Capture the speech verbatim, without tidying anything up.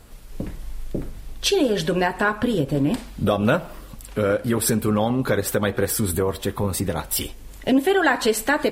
Cine ești dumneata, prietene? Doamnă, eu sunt un om care stă mai presus de orice considerații. În felul acesta te